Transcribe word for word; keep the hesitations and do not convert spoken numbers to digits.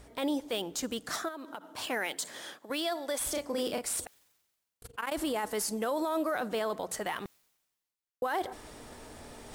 anything to become a parent realistically expect I V F is no longer available to them, what